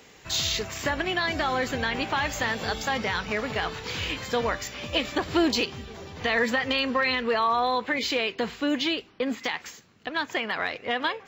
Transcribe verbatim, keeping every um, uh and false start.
It's seventy-nine dollars and ninety-five cents upside down. Here we go. Still works. It's the Fuji. There's that name brand we all appreciate. The Fuji Instax. I'm not saying that right, am I?